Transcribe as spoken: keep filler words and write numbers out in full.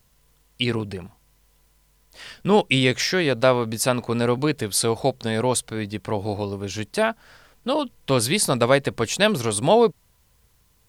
і рудим. Ну, і якщо я дав обіцянку не робити всеохопної розповіді про гоголеве життя, ну, то, звісно, давайте почнемо з розмови